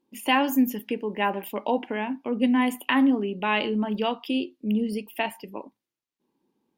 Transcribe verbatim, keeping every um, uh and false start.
Thousands of people gather for opera, organized annually by Ilmajoki Music Festival.